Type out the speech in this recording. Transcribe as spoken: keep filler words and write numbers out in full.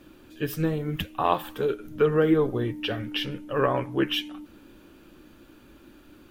is named after the railway junction around which